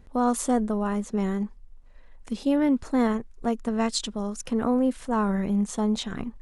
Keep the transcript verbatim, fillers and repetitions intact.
Well said the wise man. The human plant, like the vegetables, can only flower in sunshine.